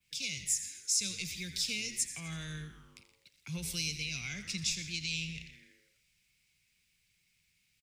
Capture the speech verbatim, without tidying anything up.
kids. So if your kids are, hopefully they are, contributing